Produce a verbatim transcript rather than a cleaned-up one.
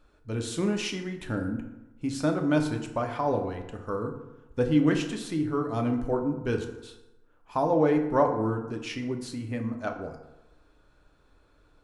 But as soon as she returned, he sent a message by Holloway to her that he wished to see her on important business. Holloway brought word that she would see him at once.